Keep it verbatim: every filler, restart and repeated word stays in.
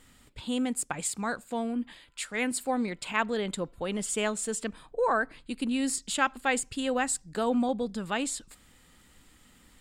payments by smartphone, transform your tablet into a point-of-sale system, or you can use Shopify's P O S Go mobile device.